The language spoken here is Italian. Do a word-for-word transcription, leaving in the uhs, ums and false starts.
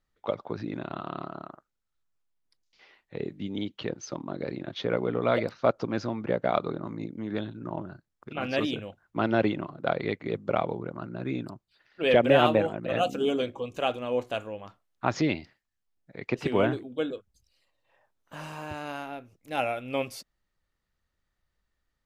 qualcosina eh, di nicchia, insomma, carina. C'era quello là che ha fatto Me son ubriacato, che non mi, mi viene il nome. Mannarino. So se... Mannarino, dai, che, che è bravo pure Mannarino. Lui è cioè, bravo, me, me, me, tra l'altro io l'ho incontrato una volta a Roma. Ah sì? Eh, che sì, tipo quello, è? Quello... Uh, no, no, non so.